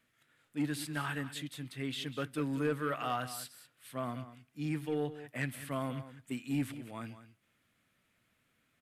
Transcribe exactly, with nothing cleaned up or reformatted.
Lead us not into temptation, but deliver us from evil and from the evil one.